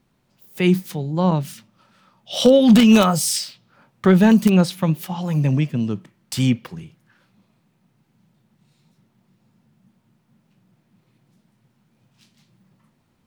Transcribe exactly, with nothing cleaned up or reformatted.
faithful love, holding us, preventing us from falling, then we can look deeply.